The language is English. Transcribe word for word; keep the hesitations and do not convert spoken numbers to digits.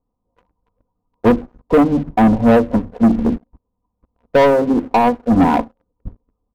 with skin and hair completely, thoroughly off and out.